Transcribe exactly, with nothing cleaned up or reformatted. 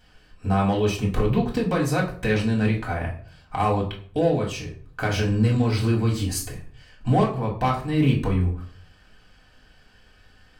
На молочні продукти Бальзак теж не нарікає. А от овочі, каже, неможливо їсти. Морква пахне ріпою.